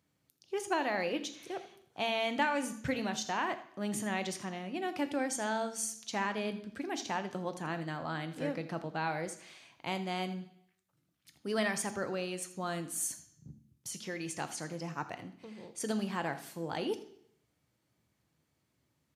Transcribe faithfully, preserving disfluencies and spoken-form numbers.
he was about our age. Yep. And that was pretty much that. Lynx and I just kind of, you know, kept to ourselves, chatted. We pretty much chatted the whole time in that line for yep. a good couple of hours. And then we went our separate ways once security stuff started to happen. Mm-hmm. So then we had our flight.